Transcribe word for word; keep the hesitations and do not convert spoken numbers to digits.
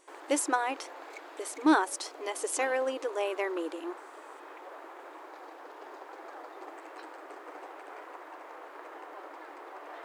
This might, this must necessarily delay their meeting.